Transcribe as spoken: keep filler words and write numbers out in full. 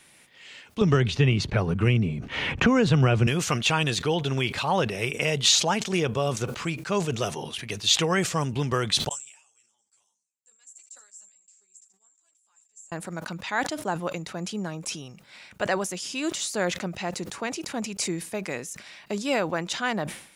Bloomberg's Denise Pellegrini. Tourism revenue from China's Golden Week holiday edged slightly above the pre-COVID levels. We get the story from Bloomberg's Bonnie Yao. Domestic tourism increased one point five percent from a comparative level in twenty nineteen, but there was a huge surge compared to twenty twenty-two figures, a year when China